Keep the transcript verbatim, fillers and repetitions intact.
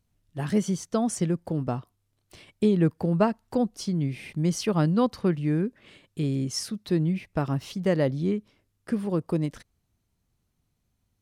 La résistance et le combat. Et le combat continue, mais sur un autre lieu et soutenu par un fidèle allié que vous reconnaîtrez.